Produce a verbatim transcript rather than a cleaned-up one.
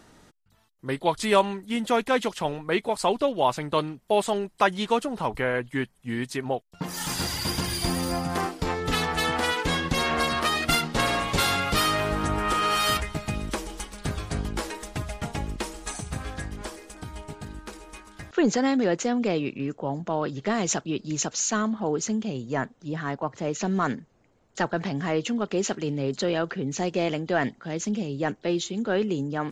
美國之音現在繼續從美國首都華盛頓播送第二個鐘頭嘅粵語節目。歡迎收聽美國之音嘅粵語廣播，而家係十月二十三號星期日，以下國際新聞。習近平係中國幾十年嚟最有權勢嘅領導人，佢喺星期日被選舉連任